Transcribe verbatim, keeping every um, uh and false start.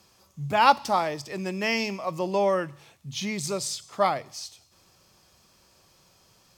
baptized in the name of the Lord Jesus Christ.